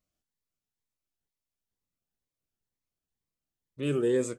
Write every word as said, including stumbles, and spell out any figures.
Beleza.